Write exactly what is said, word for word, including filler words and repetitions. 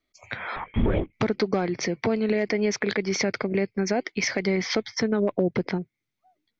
Мы, португальцы, поняли это несколько десятков лет назад, исходя из собственного опыта.